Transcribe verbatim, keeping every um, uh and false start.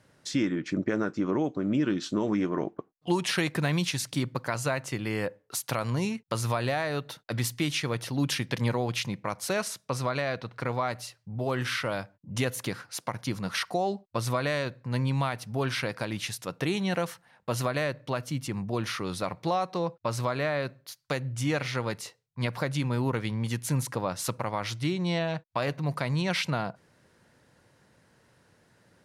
серию чемпионат Европы, мира и снова Европы. Лучшие экономические показатели страны позволяют обеспечивать лучший тренировочный процесс, позволяют открывать больше детских спортивных школ, позволяют нанимать большее количество тренеров, позволяют платить им большую зарплату, позволяют поддерживать необходимый уровень медицинского сопровождения. Поэтому, конечно,